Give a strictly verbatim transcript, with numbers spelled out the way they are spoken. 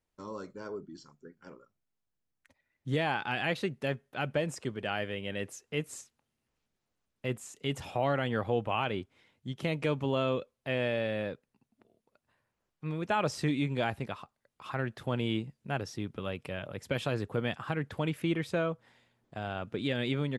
You know, like that would be something. I don't know. Yeah, I actually I've, I've been scuba diving and it's it's it's it's hard on your whole body. You can't go below uh I mean without a suit you can go I think a one hundred twenty not a suit but like uh like specialized equipment one hundred twenty feet or so. Uh but you know even when you're